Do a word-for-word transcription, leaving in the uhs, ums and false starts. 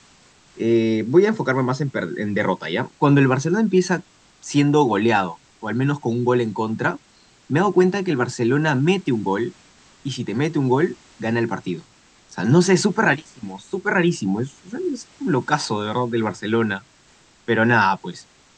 Eh, voy a enfocarme más en, per- en derrota, ¿ya? Cuando el Barcelona empieza siendo goleado, o al menos con un gol en contra, me he dado cuenta que el Barcelona mete un gol, y si te mete un gol, gana el partido. O sea, no sé, es súper rarísimo, súper rarísimo. Es, es un locazo, de verdad, del Barcelona. Pero nada, pues.